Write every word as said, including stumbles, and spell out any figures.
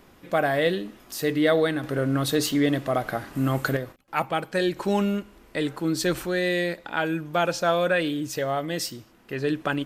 Para él sería buena, pero no sé si viene para acá, no creo. Aparte el Kun, el Kun se fue al Barça ahora y se va a Messi, que es el panita.